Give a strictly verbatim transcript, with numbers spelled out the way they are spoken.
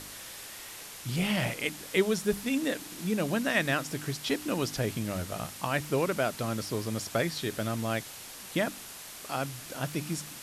Yeah, it it was the thing that, you know, when they announced that Chris Chibnall was taking over, I thought about Dinosaurs on a Spaceship, and I'm like, yep, I, I think he's